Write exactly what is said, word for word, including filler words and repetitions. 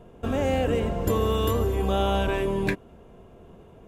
മേരെ പോയി മറഞ്ഞു